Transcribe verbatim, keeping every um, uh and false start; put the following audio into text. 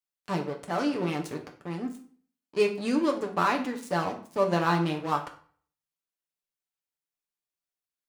"I will tell you," answered the prince, "if you will divide yourself so that I may walk